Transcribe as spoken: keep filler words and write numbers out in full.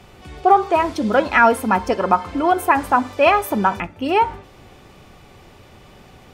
ព្រមទាំងជំរុញឲ្យសមាជិករបស់ខ្លួនសាងសង់ផ្ទះសំណង់អគារ